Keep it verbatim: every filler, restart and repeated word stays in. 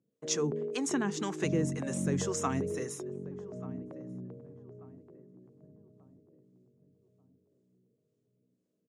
International figures in the social sciences.